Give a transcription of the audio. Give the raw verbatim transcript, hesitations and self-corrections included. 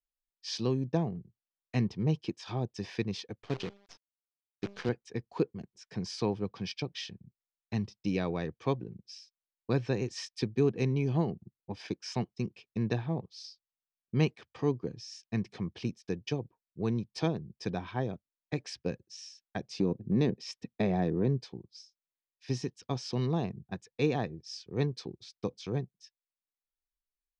slow down, and make it hard to finish a project. The correct equipment can solve your construction and D I Y problems, whether it's to build a new home or fix something in the house. Make progress and complete the job when you turn to the higher experts at your nearest A I rentals. Visit us online at a is rentals dot rent.